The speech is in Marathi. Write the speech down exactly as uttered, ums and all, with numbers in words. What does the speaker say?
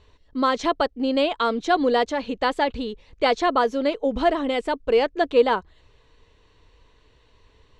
माझ्या पत्नीने आमच्या मुलाच्या हितासाठी त्याच्या बाजूने उभं राहण्याचा प्रयत्न केला